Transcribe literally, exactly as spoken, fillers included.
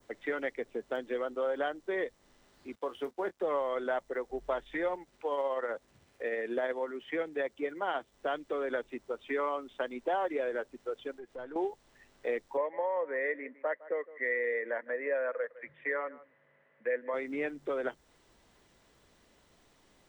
acciones que se están llevando adelante y por supuesto la preocupación por eh, la evolución de aquí en más, tanto de la situación sanitaria, de la situación de salud, eh, como del impacto que las medidas de restricción del movimiento de las